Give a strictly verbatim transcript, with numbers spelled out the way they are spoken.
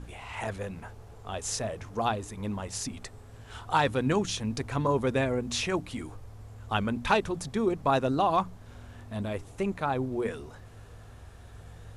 Heaven, I said, rising in my seat. I've a notion to come over there and choke you. I'm entitled to do it by the law, and I think I will.